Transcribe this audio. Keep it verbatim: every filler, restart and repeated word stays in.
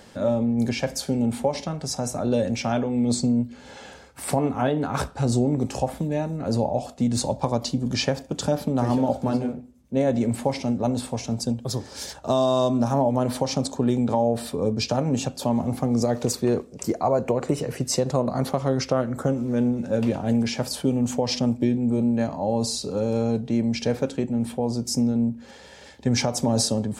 ähm, geschäftsführenden Vorstand. Das heißt, alle Entscheidungen müssen von allen acht Personen getroffen werden, also auch die das operative Geschäft betreffen. Da Welche haben wir auch meine, naja, die im Vorstand, Landesvorstand sind. Ach so. Ähm, da haben wir auch meine Vorstandskollegen drauf äh, bestanden. Ich habe zwar am Anfang gesagt, dass wir die Arbeit deutlich effizienter und einfacher gestalten könnten, wenn äh, wir einen geschäftsführenden Vorstand bilden würden, der aus äh, dem stellvertretenden Vorsitzenden, dem Schatzmeister und dem